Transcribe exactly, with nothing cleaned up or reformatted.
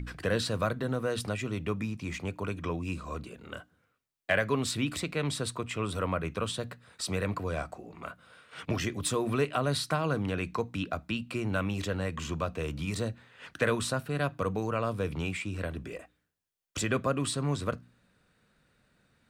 které se Vardenové snažili dobít již několik dlouhých hodin. Eragon s výkřikem se skočil z hromady trosek směrem k vojákům. Muži ucouvli, ale stále měli kopí a píky namířené k zubaté díře, kterou Safira probourala ve vnější hradbě. Při dopadu se mu zvrt